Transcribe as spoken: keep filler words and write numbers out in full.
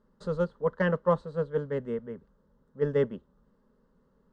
processes, what kind of processes will be they be will they be?